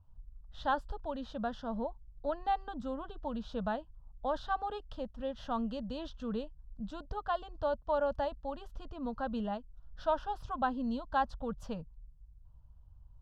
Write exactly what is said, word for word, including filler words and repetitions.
স্বাস্থ্য পরিষেবা সহ অন্যান্য জরুরি পরিষেবায় অসামরিক ক্ষেত্রের সঙ্গে দেশজুড়ে যুদ্ধকালীন তৎপরতায় পরিস্থিতি মোকাবিলায় সশস্ত্র বাহিনীও কাজ করছে।